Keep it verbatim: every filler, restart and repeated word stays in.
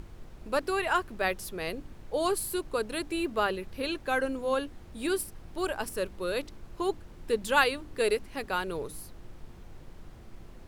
بطور اکھ بیٹسمین، اوس سُہ قۄدرتی بالہِ ٹھِل کڑن وول یُس پُر اثر پٲٹھۍ ہُک تہٕ ڈرائیو کٔرِتھ ہٮ۪کان اوس۔